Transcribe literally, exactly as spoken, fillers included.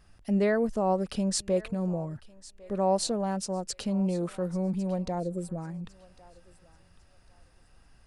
And therewithal the king spake no more, but all Sir Launcelot's kin knew for whom he went out of his mind.